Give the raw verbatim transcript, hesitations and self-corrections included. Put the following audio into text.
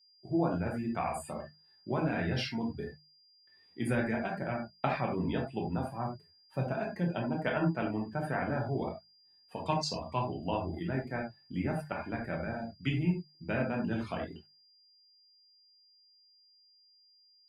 هو الذي تعثر ولا يشمت به. إذا جاءك أحد يطلب نفعك فتأكد أنك أنت المنتفع لا هو، فقد ساقه الله إليك ليفتح لك به بابا للخير.